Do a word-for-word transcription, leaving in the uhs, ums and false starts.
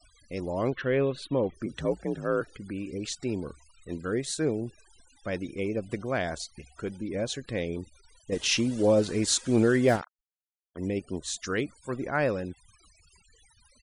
A long trail of smoke betokened her to be a steamer, and very soon, by the aid of the glass, it could be ascertained that she was a schooner yacht, and making straight for the island